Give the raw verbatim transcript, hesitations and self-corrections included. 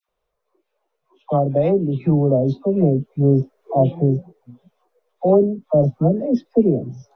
For the end, he would also make use of his own personal experience.